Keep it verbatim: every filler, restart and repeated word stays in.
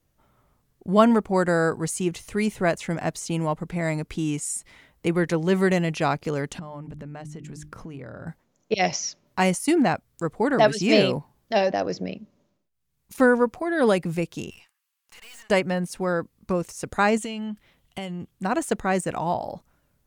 One reporter received three threats from Epstein while preparing a piece. They were delivered in a jocular tone, but the message was clear. Yes. I assume that reporter that was, was you. Me. No, that was me. For a reporter like Vicky, today's indictments were both surprising and not a surprise at all.